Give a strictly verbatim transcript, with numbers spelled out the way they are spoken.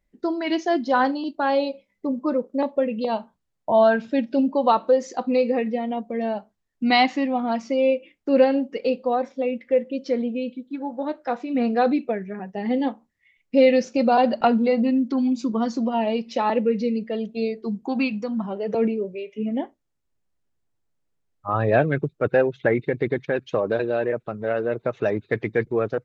तुम मेरे साथ जा नहीं पाए, तुमको रुकना पड़ गया, और फिर तुमको वापस अपने घर जाना पड़ा। मैं फिर वहां से तुरंत एक और फ्लाइट करके चली गई, क्योंकि वो बहुत काफी महंगा भी पड़ रहा था, है ना। फिर उसके बाद अगले दिन तुम सुबह सुबह आए, चार बजे निकल के, तुमको भी एकदम भागा दौड़ी हो गई थी, है ना। हाँ यार, मेरे को पता है, उस फ्लाइट का टिकट शायद चौदह हजार या पंद्रह हजार का फ्लाइट का टिकट हुआ था।